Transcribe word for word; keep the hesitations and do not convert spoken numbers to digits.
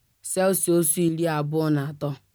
selshịus iri abụọ na atọ.